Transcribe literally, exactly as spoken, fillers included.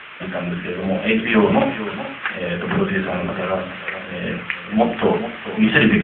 なんですけれども、エイチビーオー の、えー、とプロデューサーの方が、えー、もっと見せるべき